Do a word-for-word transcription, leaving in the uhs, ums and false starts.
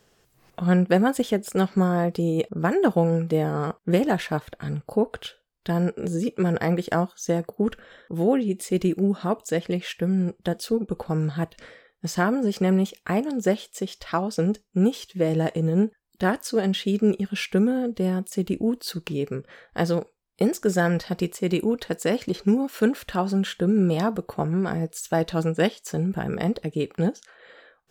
Und wenn man sich jetzt nochmal die Wanderung der Wählerschaft anguckt, dann sieht man eigentlich auch sehr gut, wo die C D U hauptsächlich Stimmen dazu bekommen hat. Es haben sich nämlich einundsechzigtausend NichtwählerInnen dazu entschieden, ihre Stimme der C D U zu geben. Also insgesamt hat die C D U tatsächlich nur fünftausend Stimmen mehr bekommen als zweitausendsechzehn beim Endergebnis.